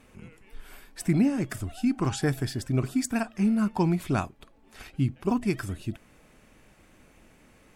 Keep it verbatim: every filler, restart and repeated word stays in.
Στη νέα εκδοχή προσέθεσε στην ορχήστρα ένα ακόμη φλάουτ. Η πρώτη εκδοχή